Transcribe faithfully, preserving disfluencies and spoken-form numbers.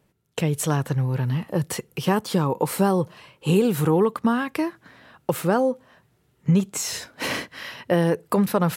Ik ga iets laten horen. Hè. Het gaat jou ofwel heel vrolijk maken, ofwel niet. Het uh, komt van een